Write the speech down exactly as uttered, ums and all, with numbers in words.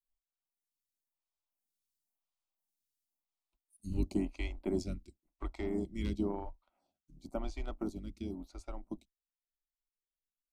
Ok, qué interesante. Porque, mira, yo, yo también soy una persona que le gusta estar un poquito